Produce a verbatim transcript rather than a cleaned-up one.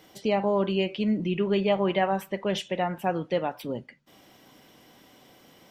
garestiago horiekin diru gehiago irabazteko esperantza dute batzuek.